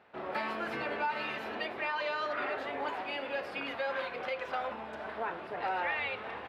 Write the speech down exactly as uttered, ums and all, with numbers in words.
Thanks for listening, everybody. This is the big finale. Let me mention once again, we do have C Ds available. You can take us home. Right, that's right. Uh, that's right.